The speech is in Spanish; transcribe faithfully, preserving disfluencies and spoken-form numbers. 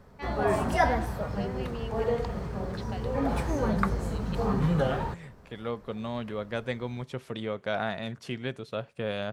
진짜 맛있어. 엄청 맛있어. Qué loco, no, yo acá tengo mucho frío acá en Chile, tú sabes que